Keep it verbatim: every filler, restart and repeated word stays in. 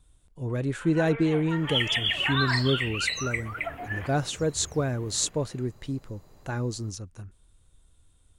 Already through the Iberian Gate a human river was flowing, and the vast red square was spotted with people, thousands of them.